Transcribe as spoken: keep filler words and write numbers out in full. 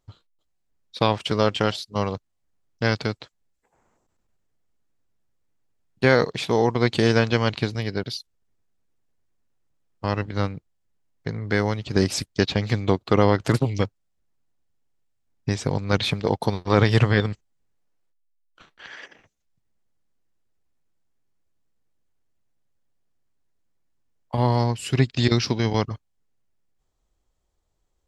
Sahafçılar Çarşısı'nın orada. Evet, evet. Ya işte oradaki eğlence merkezine gideriz. Harbiden benim B on ikide eksik. Geçen gün doktora baktırdım da. Neyse, onları şimdi o konulara girmeyelim. Aa, sürekli yağış oluyor bu ara.